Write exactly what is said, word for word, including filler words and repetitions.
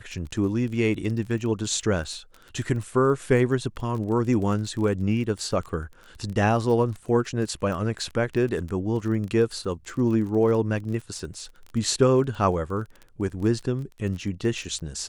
action to alleviate individual distress, to confer favors upon worthy ones who had need of succor, to dazzle unfortunates by unexpected and bewildering gifts of truly royal magnificence, bestowed, however, with wisdom and judiciousness.